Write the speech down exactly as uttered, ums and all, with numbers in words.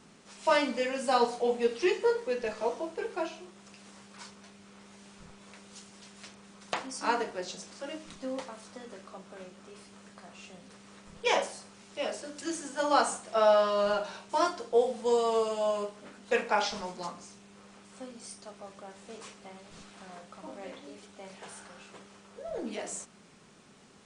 find the results of your treatment with the help of percussion. So other questions? Sorry? Do after the comparative percussion? Yes, yes. So this is the last uh, part of uh, percussion of lungs. First topographic, then uh, comparative, okay. Then discussion. Mm, yes.